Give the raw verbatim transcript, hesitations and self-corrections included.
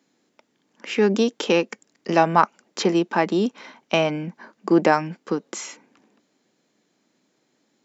Sugee Cake Lemak Cili Padi and Gudeg Putih